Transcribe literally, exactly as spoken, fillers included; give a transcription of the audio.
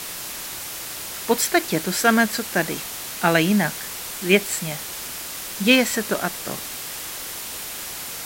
V podstatě to samé, co tady, ale jinak, věcně. Děje se to a to.